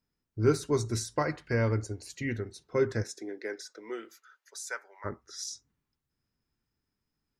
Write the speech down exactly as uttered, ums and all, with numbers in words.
This was despite parents and students protesting against the move for several months.